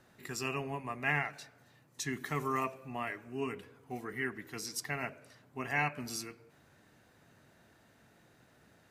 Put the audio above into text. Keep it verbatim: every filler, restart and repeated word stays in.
because I don't want my mat to cover up my wood over here, because it's kind of what happens is it